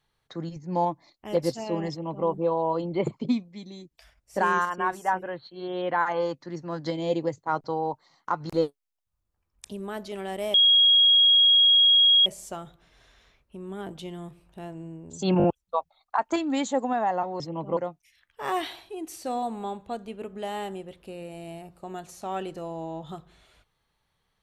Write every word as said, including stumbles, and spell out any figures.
turismo, Eh le persone sono certo. proprio ingestibili. Sì, Tra sì, navi da sì. crociera e turismo generico è stato avvilente. Immagino la ressa, immagino. Cioè, mm, Sì, molto. A te invece come va il lavoro? Sono proprio... eh, insomma, un po' di problemi perché come al solito